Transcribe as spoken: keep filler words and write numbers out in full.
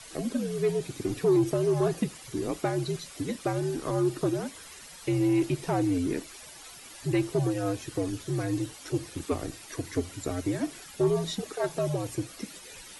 Ya bu tabii benim fikrim. Çoğu insan romantik diyor. Bence hiç değil. Ben Avrupa'da e, İtalya'yı, Dekoma'ya aşık olmuştum. Bence çok güzel. Çok çok güzel bir yer. Onun dışında Prag'dan bahsettik.